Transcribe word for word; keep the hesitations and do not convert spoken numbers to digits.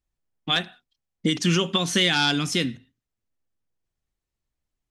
Ouais. Et toujours penser à l'ancienne.